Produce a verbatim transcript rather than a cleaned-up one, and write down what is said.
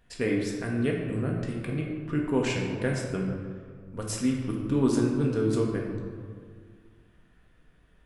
slaves and yet do not take any precaution against them, but sleep with doors and windows open.